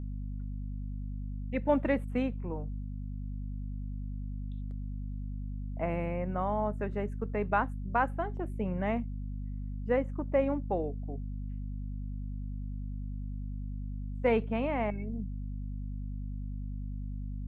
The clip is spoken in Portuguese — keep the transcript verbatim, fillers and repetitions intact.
Tipo um triciclo. É, nossa, eu já escutei bas- bastante assim, né? Já escutei um pouco. Sei quem é.